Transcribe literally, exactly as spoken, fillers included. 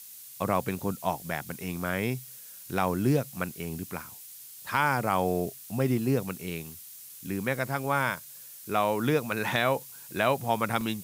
เราเป็นคนออกแบบมันเองไหมเราเลือกมันเองหรือเปล่าถ้าเราไม่ได้เลือกมันเองหรือแม้กระทั่งว่าเราเลือกมันแล้วแล้วพอมาทำจ